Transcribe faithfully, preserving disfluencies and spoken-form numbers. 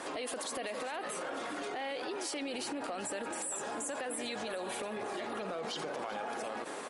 już od czterech lat i dzisiaj mieliśmy koncert z okazji jubileuszu. Jak wyglądały przygotowania do całego?